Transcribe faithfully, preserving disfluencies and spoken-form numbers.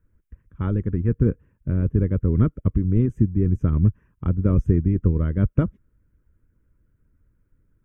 කාලයකට ඉහත තිරගත වුණත් අපි මේ සිද්ධිය නිසාම අද දවසේදී තෝරාගත්තා.